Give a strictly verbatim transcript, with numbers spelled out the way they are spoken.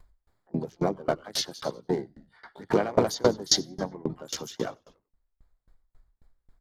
En nacional de la Caixa Sabadell declarava la seva decidida voluntat social.